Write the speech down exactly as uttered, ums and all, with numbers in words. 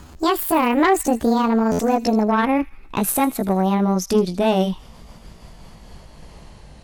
Yes, sir, most of the animals lived in the water, as sensible animals do today.